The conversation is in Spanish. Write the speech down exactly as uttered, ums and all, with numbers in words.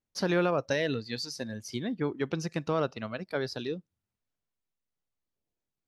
¿Salió la Batalla de los Dioses en el cine? Yo, yo pensé que en toda Latinoamérica había salido.